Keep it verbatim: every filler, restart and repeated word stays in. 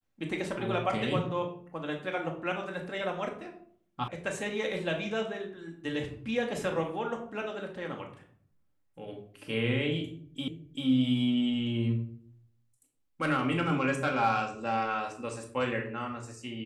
¿Viste que esa película Ok. parte cuando, cuando le entregan los planos de la Estrella de la Muerte? Ah, Esta serie es la vida del, del espía que se robó los planos de la Estrella de la Muerte. ok. Y, y bueno, a mí no me molestan las, las, los spoilers, ¿no? No sé si